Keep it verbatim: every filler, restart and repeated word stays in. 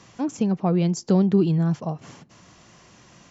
Singaporeans don't do enough of.